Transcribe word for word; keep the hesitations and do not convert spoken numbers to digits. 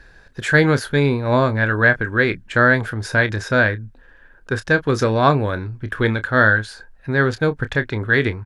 The train was swinging along at a rapid rate, jarring from side to side. The step was a long one between the cars, and there was no protecting grating.